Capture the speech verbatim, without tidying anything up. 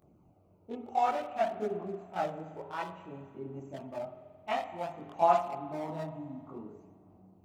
Imported capital goods prices were unchanged in December, as was the cost of loaner vehicles.